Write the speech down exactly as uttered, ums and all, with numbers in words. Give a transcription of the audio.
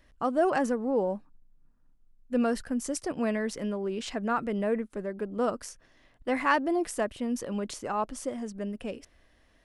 Although, as a rule, the most consistent winners in the leash have not been noted for their good looks, there have been exceptions in which the opposite has been the case.